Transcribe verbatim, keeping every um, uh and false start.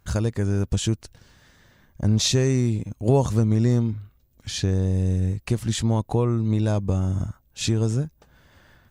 לחלק את זה, זה פשוט אנשי רוח ומילים שכיף לשמוע כל מילה בשיר הזה.